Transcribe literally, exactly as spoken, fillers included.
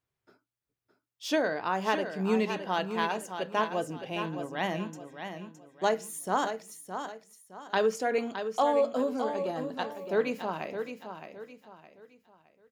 Sure, I had a Sure, I community had a community podcast, but that podcast, wasn't but that paying the wasn't paying rent. the rent. Life Life sucked. sucked. I was starting I was all starting over all again over at again at thirty-five. thirty-five.